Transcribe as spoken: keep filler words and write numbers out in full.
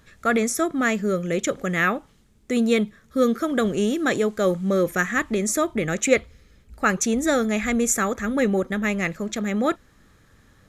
có đến shop Mai Hường lấy trộm quần áo. Tuy nhiên, Hường không đồng ý mà yêu cầu M và H đến shop để nói chuyện. Khoảng chín giờ ngày hai mươi sáu tháng mười một năm hai nghìn không trăm hai mươi mốt,